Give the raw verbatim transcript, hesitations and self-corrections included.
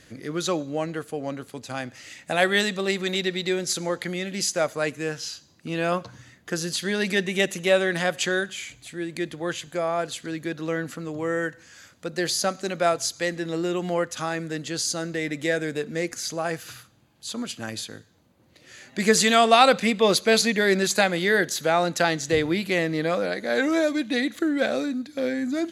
It was a wonderful, wonderful time. And I really believe we need to be doing some more community stuff like this, you know, because it's really good to get together and have church. It's really good to worship God. It's really good to learn from the Word. But there's something about spending a little more time than just Sunday together that makes life so much nicer. Because, you know, a lot of people, especially during this time of year, it's Valentine's Day weekend, you know, they're like, I don't have a date for Valentine's. I'm